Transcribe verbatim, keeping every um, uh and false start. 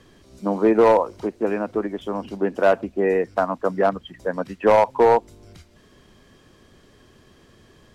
non vedo questi allenatori che sono subentrati che stanno cambiando il sistema di gioco.